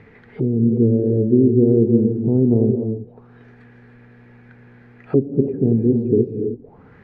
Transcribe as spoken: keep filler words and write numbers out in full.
And uh, these are the final output transistors.